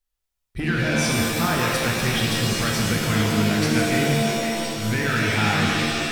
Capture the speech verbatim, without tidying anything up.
Peter has some high expectations for the price of Bitcoin over the next decade. Very high.